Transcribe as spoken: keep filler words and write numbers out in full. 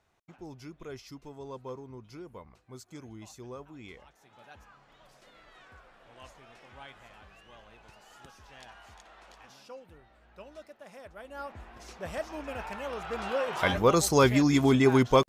Трипл Джи прощупывал оборону джебом, маскируя силовые. Альварес ловил его левой по